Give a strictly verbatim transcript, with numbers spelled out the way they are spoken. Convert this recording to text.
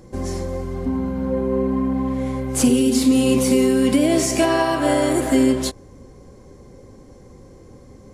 Teach me to discover the